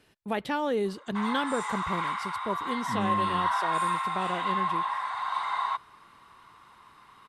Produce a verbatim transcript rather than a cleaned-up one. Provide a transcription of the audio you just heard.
Vitaly is a number of components. It's both inside mm. and outside, and it's about our energy.